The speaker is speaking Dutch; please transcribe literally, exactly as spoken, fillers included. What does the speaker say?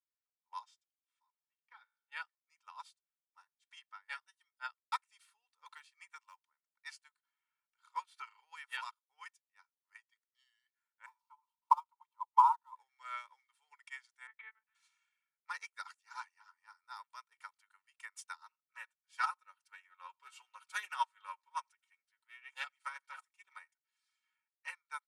last van die kuit. Ja. Niet last, maar spierpijn. Ja. Dat je hem ja. actief voelt, ook als je niet aan het lopen bent. Dat is natuurlijk de grootste rode vlag ja. ooit. Ja, weet ik nu. Hè? Zo'n fouten moet je ook maken om, uh, om de volgende keer ze te herkennen. Maar ik dacht, ja, ja, ja. Nou, want ik had natuurlijk een weekend staan met zaterdag twee uur lopen, zondag tweeënhalf uur lopen. Want ik ging natuurlijk weer richting ja. die vijfentachtig kilometer. En dat